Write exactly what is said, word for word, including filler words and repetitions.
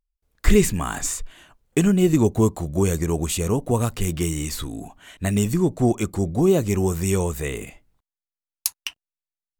Christmas. Ĩno nĩ thigũkũ ĩkũngũyagĩrwo gũciarwo kwa gakenge Yesu, na nĩ thigũkũ ĩkũngũyagĩrwo thĩ yothe.